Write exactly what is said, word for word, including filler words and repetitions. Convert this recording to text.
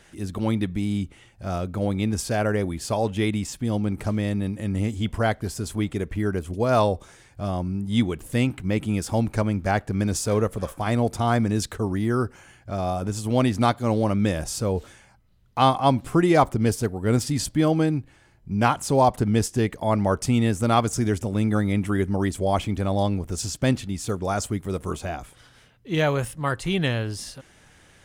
is going to be uh, going into Saturday. We saw J D Spielman come in, and, and he practiced this week, it appeared, as well. Um, you would think making his homecoming back to Minnesota for the final time in his career, uh, this is one he's not going to want to miss. So I- I'm pretty optimistic we're going to see Spielman. Not so optimistic on Martinez. Then obviously there's the lingering injury with Maurice Washington, along with the suspension he served last week for the first half. Yeah, with Martinez,